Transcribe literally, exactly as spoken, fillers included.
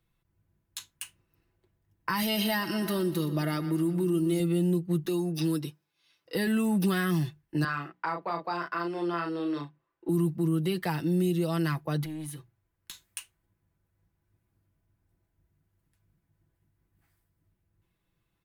Ahịhịa ndụ ndụ gbara gburugburu n'ebe nnukwute ugwu dị. Elu ugwu ahụ na-akwakwa anụnụ anụnụ urukpuru dịka mmiri ọ na-akwado izo.